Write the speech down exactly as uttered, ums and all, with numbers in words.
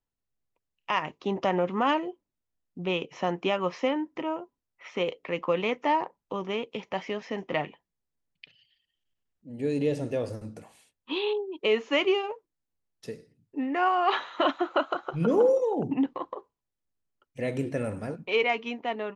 A. Quinta Normal, B. Santiago Centro, C. Recoleta o D. Estación Central. Yo diría Santiago Centro. ¿En serio? Sí. No. ¡No! No. ¿Era Quinta Normal? Era Quinta Normal.